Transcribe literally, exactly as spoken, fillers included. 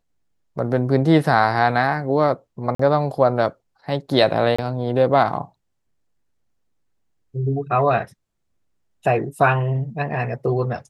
มันเป็นพื้นที่สาธารณะกูว่ามันก็ต้องควรแบบให้เกียรติอะไรอย่างนี้ด้วยเปล่ารู้เขาอ่ะใส่หูฟังนั่งอ่านการ์ตูนแบบ